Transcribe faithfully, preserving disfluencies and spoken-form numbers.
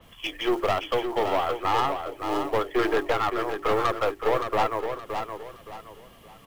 Sibiu, Brașov, Covasna, Consiliul Județean avem împreună pe tot planul